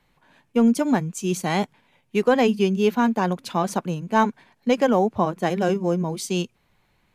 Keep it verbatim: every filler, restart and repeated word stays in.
用中文字寫。如果你願意返大陸坐十年監，你嘅老婆仔女會冇事。